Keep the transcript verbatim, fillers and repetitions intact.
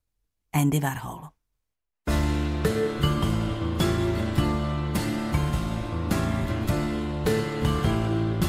Andy Warhol.